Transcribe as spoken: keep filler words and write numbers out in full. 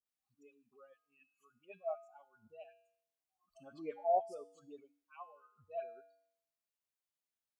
daily bread, and forgive us our debt, as we have also forgiven our debtors.